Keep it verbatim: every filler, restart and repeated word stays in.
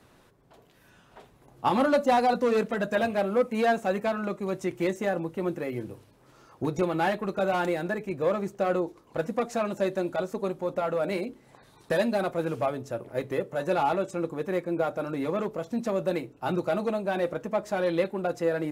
అమరుల త్యాగాలతో ఏర్పడ్డ తెలంగాణలో టీఆర్ఎస్ అధికారంలోకి వచ్చి కేసీఆర్ ముఖ్యమంత్రి అయ్యిండు. ఉద్యమ నాయకుడు కదా అని అందరికీ గౌరవిస్తాడు, ప్రతిపక్షాలను సైతం కలుసుకొనిపోతాడు అని తెలంగాణ ప్రజలు భావించారు. అయితే ప్రజల ఆలోచనలకు వ్యతిరేకంగా తనను ఎవరూ ప్రశ్నించవద్దని, అందుకు అనుగుణంగానే ప్రతిపక్షాలే లేకుండా చేయాలని